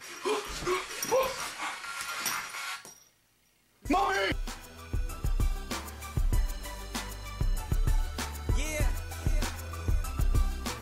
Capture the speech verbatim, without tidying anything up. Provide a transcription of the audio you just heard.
Mommy!